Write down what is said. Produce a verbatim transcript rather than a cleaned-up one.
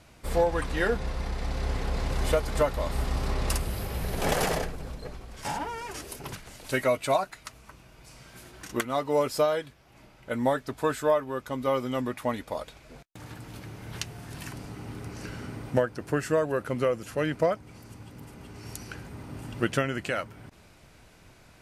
Forward gear, shut the truck off. Take out chalk. We'll now go outside and mark the push rod where it comes out of the number twenty pot. Mark the push rod where it comes out of the twenty pot. Return to the cab.